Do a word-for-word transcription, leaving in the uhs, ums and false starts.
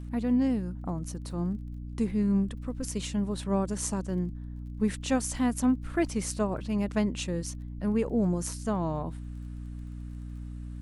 "I don't know," answered Tom, to whom the proposition was rather sudden. "We've just had some pretty startling adventures, and we're almost starved."